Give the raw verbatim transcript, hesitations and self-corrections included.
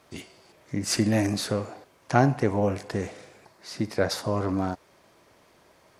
Il silenzio tante volte si trasforma